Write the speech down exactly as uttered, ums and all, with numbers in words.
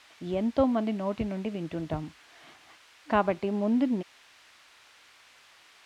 ఎంతోమంది నోటి నుండి వింటుంటాం. కాబట్టి ముందు